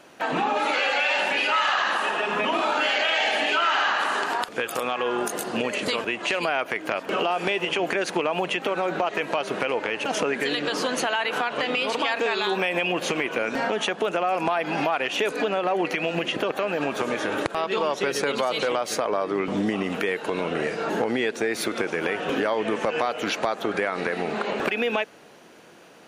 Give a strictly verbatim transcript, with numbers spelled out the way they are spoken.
Personalul muncitor e cel mai afectat. La medici au crescut, la muncitori noi batem pasul pe loc aici. Adică înțeleg că sunt salarii foarte mici, chiar că la... lumea e nemulțumită. Începând de la mai mare șef până la ultimul muncitor, tot nemulțumiți. Activa pe servate la salariul minim pe economie, o mie trei sute de lei, iau după patruzeci și patru de ani de muncă. Primim mai